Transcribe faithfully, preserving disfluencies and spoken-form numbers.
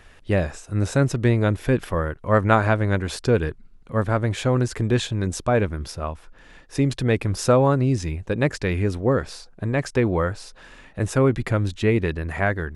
Yes, and the sense of being unfit for it, or of not having understood it, or of having shown his condition in spite of himself, seems to make him so uneasy that next day he is worse, and next day worse, and so he becomes jaded and haggard.